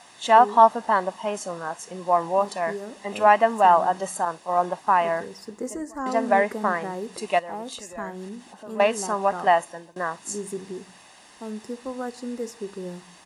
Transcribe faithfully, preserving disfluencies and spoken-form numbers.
Shell half a pound of hazelnuts in warm water and dry them well at the sun or on the fire. Okay, so this is how them very fine together with sugar, of a weight somewhat less than the nuts. Easily. Thank you for watching this video.